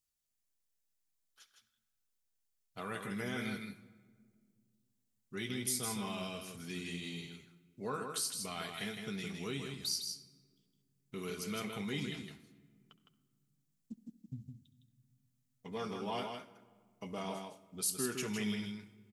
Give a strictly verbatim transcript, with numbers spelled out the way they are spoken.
I recommend reading some of the works by Anthony Williams, who is a medical medium. I've learned a lot about the spiritual meaning